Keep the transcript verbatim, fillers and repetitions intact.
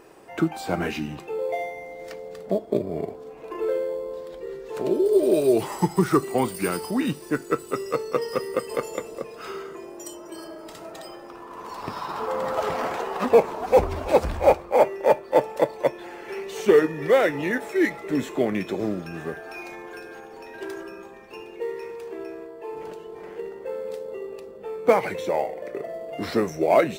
toute sa magie. Oh oh. Oh, je pense bien que oui. C'est magnifique tout ce qu'on y trouve. Par exemple, je vois ici